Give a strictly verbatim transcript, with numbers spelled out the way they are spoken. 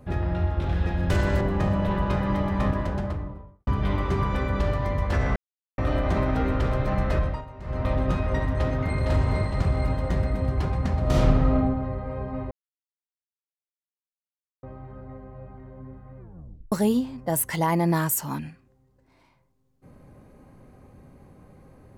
Brie, das kleine Nashorn.